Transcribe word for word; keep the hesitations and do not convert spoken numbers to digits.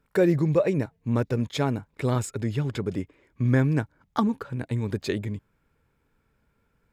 ꯀꯔꯤꯒꯨꯝꯕ ꯑꯩꯅ ꯃꯇꯝꯆꯥꯅ ꯀ꯭ꯂꯥꯁ ꯑꯗꯨ ꯌꯥꯎꯗ꯭ꯔꯕꯗꯤ ꯃꯦꯝꯅ ꯑꯃꯨꯛ ꯍꯟꯅ ꯑꯩꯉꯣꯟꯗ ꯆꯩꯒꯅꯤ꯫